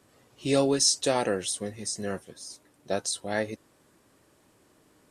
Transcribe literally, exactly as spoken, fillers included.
He always stutters when he's nervous. That's why he